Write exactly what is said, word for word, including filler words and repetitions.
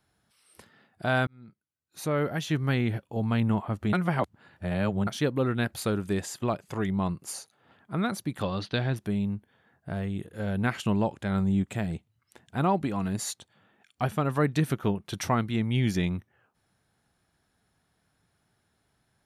Um, so as you may or may not have been aware, uh, when I actually uploaded an episode of this for like three months, and that's because there has been a, a national lockdown in the U K. And I'll be honest, I found it very difficult to try and be amusing